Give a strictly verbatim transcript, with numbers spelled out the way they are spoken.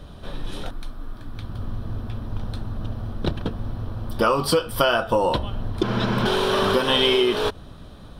Go to Fairport. Gonna need